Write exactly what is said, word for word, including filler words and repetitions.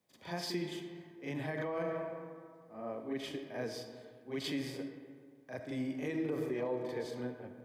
passage in Haggai, uh, which, as, which is at the end of the Old Testament,